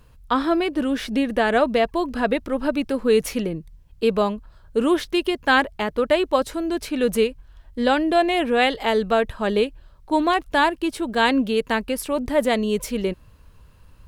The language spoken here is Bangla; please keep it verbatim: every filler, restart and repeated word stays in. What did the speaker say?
আহমেদ রুশদির দ্বারাও ব্যাপকভাবে প্রভাবিত হয়েছিলেন এবং রুশদিকে তাঁর এতটাই পছন্দ ছিল যে লন্ডনের রয়্যাল অ্যালবার্ট হলে কুমার তাঁর কিছু গান গেয়ে তাঁকে শ্রদ্ধা জানিয়েছিলেন।